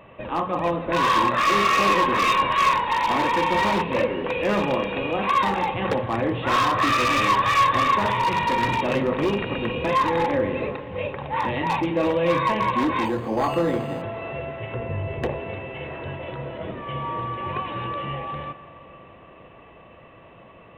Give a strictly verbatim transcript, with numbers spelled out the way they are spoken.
Alcoholic beverages, e-cigarettes, artificial honey flavors, air horns, and electronic amplifiers shall not be permitted, and such instruments shall be removed from the spectator area. The N C double A thanks you for your cooperation.